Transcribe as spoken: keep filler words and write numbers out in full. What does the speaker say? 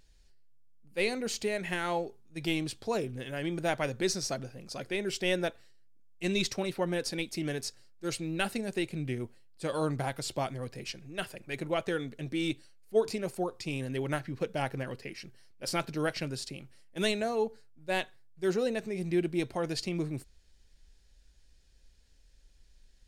they understand how the game's played. And I mean by that by the business side of things. Like, they understand that in these twenty-four minutes and eighteen minutes, there's nothing that they can do to earn back a spot in their rotation. Nothing. They could go out there and, and be fourteen of fourteen, and they would not be put back in that rotation. That's not the direction of this team. And they know that there's really nothing they can do to be a part of this team moving forward.